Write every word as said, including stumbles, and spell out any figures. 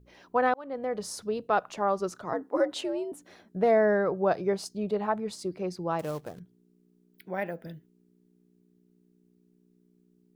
When I went in there to sweep up Charles's cardboard chewings, there what your you did have your suitcase wide open. Wide open.